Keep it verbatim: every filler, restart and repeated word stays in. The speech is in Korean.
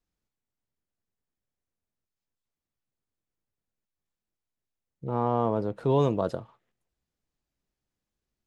아, 맞아. 그거는 맞아.